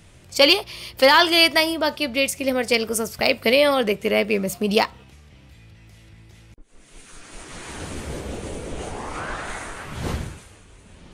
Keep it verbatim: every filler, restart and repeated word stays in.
चलिए फिलहाल के इतना ही, बाकी अपडेट्स के लिए हमारे चैनल को सब्सक्राइब करें और देखते रहे पीएमएस मीडिया।